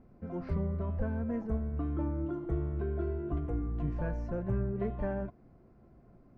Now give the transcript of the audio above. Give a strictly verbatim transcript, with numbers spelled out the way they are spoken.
Cochon dans ta maison, tu façonnes les tables.